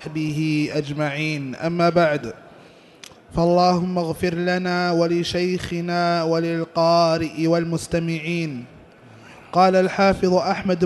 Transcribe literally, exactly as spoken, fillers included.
به أجمعين. أما بعد، فاللهم اغفر لنا ولشيخنا وللقارئ والمستمعين. قال الحافظ أحمد